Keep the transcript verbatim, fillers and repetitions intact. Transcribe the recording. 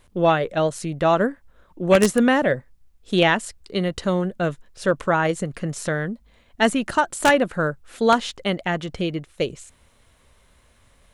"Why, Elsie, daughter, what is the matter?" he asked in a tone of surprise and concern, as he caught sight of her flushed and agitated face.